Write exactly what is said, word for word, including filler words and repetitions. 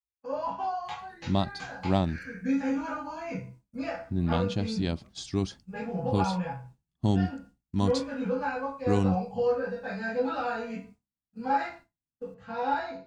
Mutt, run. And in Manchester you have strut, hut, hum, mutt, run.